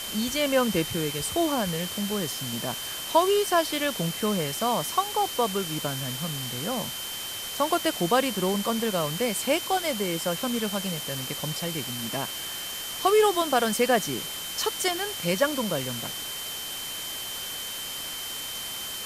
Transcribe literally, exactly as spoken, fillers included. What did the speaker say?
이재명 대표에게 소환을 통보했습니다. 허위 사실을 공표해서 선거법을 위반한 혐의인데요. 선거 때 고발이 들어온 건들 가운데 세 건에 대해서 혐의를 확인했다는 게 검찰 얘기입니다. 허위로 본 발언 세 가지. 첫째는 대장동 관련 발언.